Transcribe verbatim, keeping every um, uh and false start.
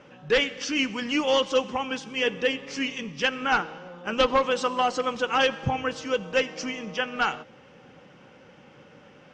date tree, will you also promise me a date tree in Jannah? And the Prophet ﷺ said, I have promised you a date tree in Jannah.